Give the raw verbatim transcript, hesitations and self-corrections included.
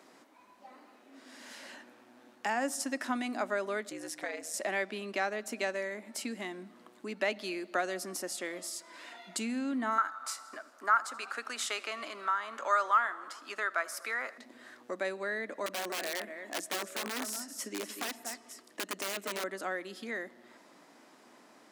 As to the coming of our Lord Jesus Christ and our being gathered together to him, we beg you, brothers and sisters, do not, not to be quickly shaken in mind or alarmed, either by spirit or by word or by letter, as though from us, to the effect that the day of the Lord is already here.